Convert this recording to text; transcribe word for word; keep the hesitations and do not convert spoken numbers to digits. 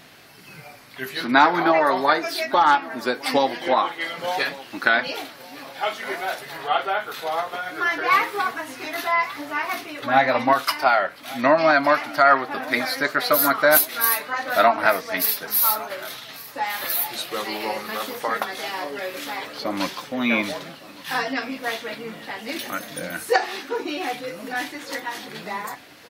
So now we know our light spot is at twelve o'clock. Okay. Okay? How'd you get back? Did you ride back or fly back? My dad brought my scooter back because I had to be at work. Now I got to mark the tire. Normally I mark the tire with a paint stick or something like that. I don't have a paint stick. Just rub a little on the rubber part. So I'm going to clean. Uh, no, he graduated in Chattanooga. Right there. So he had to, my sister had to be back.